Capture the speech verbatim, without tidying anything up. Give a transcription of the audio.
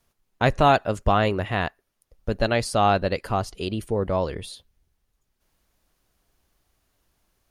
I thought of buying the hat, but then I saw that it cost eighty-four dollars.